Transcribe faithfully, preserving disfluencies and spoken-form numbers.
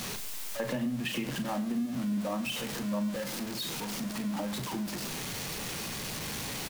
Weiterhin besteht eine Anbindung an die Bahnstrecke Lomberg-Wilsdruff mit dem Haltepunkt